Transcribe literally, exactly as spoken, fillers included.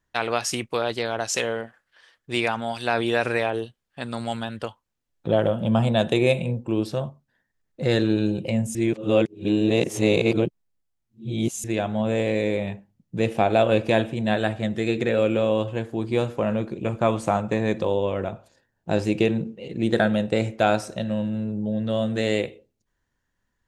algo así pueda llegar a ser, digamos, la vida real en un momento. Claro, imagínate que incluso el N C A A y digamos de, de Fallout es que al final la gente que creó los refugios fueron lo que- los causantes de todo, ¿verdad? Así que eh, literalmente estás en un mundo donde